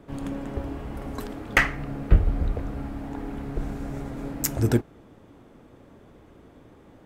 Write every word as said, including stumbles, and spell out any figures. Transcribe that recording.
Detect